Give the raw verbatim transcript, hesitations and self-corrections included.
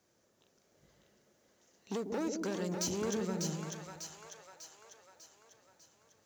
любовь гарантирована.